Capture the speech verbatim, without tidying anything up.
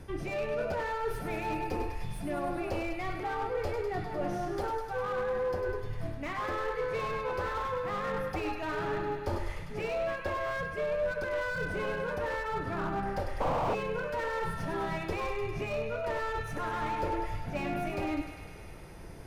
Jingle bells ring, snowing and blowing in the bushel of fun. Now the jingle bell has begun. Jingle bell, jingle bell, jingle bell rock. Jingle bells chiming, jingle bell time, dancing.